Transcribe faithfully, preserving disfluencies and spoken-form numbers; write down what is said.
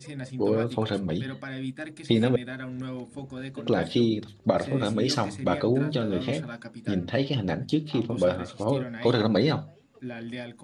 cien của con asintomáticos, rơi Mỹ. pero para evitar que se Khi nó bị generara un nuevo foco de tức là contagio, khi bà đặt se phẫu thuật Mỹ decidió xong, que bà có sería muốn cho người khác trasladados a la nhìn capital. thấy cái hình ảnh trước khi phẫu Ambos bà phẫu asistieron a phẫu thuật ella, Mỹ không? la aldea